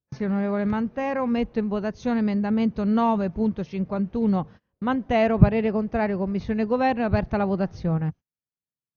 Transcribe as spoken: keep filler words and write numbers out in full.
Grazie onorevole Mantero. Metto in votazione emendamento nove punto cinquantuno Mantero, parere contrario Commissione Governo, è aperta la votazione.